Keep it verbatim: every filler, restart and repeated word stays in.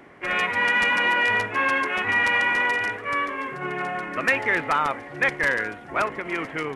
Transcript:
The makers of Snickers welcome you to